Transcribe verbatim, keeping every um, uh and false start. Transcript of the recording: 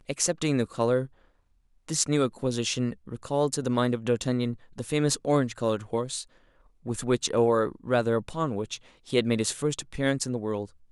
Accepting the color, this new acquisition recalled to the mind of D'Artagnan the famous orange-colored horse, with which, or rather upon which, he had made his first appearance in the world.